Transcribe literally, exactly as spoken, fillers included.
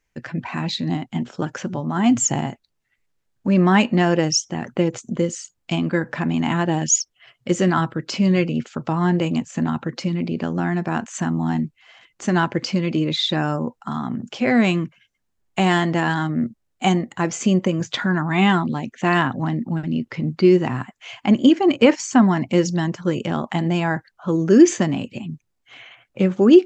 a compassionate and flexible mindset, we might notice that this, this anger coming at us is an opportunity for bonding. It's an opportunity to learn about someone. It's an opportunity to show um, caring. And um, and I've seen things turn around like that when, when you can do that. And even if someone is mentally ill and they are hallucinating, if we